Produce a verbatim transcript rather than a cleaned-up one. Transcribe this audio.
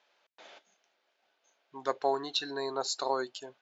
дополнительные настройки